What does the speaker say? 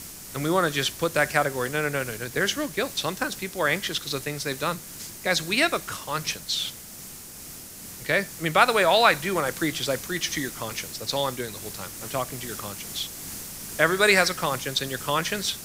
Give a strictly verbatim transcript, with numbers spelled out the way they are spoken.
And we want to just put that category. No, no, no, no, no. There's real guilt. Sometimes people are anxious because of things they've done. Guys, we have a conscience. Okay? I mean, by the way, all I do when I preach is I preach to your conscience. That's all I'm doing the whole time. I'm talking to your conscience. Everybody has a conscience, and your conscience